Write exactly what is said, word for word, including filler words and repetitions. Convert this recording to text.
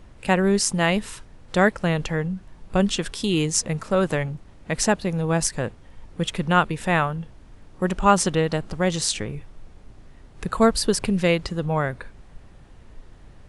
Caderousse knife, dark lantern, bunch of keys, and clothing, excepting the waistcoat, which could not be found, were deposited at the registry. The corpse was conveyed to the morgue.